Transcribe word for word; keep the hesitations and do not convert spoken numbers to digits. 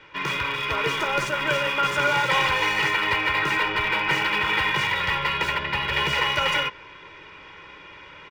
But it doesn't really matter at all.